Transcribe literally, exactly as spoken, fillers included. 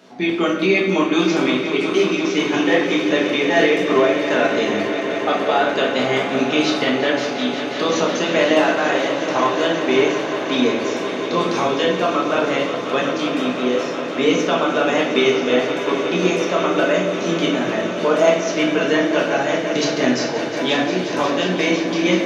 P twenty eight modules हमें अस्सी gig से हंड्रेड गिग तक डेटा रेट प्रोवाइड कराते हैं। अब बात करते हैं इनके स्टैंडर्ड्स की। तो सबसे पहले आता है थाउजेंड बेस टी एक्स। तो थाउजेंड का मतलब है one G B P S, base का मतलब है बेस बैंड, तो टी एक्स का मतलब है थिक इथरनेट और एक्स रिप्रेजेंट करता है डिस्टेंस को, यानी थाउजेंड बेस टी एक्स